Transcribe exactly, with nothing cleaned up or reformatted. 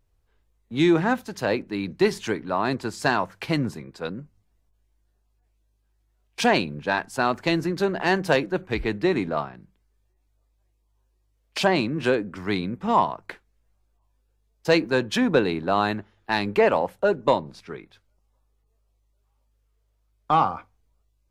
You have to take the District line to South Kensington, change at South Kensington and take the Piccadilly line. Change at Green Park. Take the Jubilee line and get off at Bond Street. Ah.